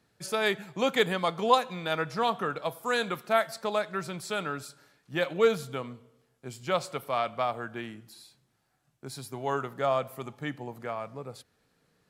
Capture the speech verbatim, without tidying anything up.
say, look at him, a glutton and a drunkard, a friend of tax collectors and sinners, yet wisdom is justified by her deeds. This is the word of God for the people of God. Let us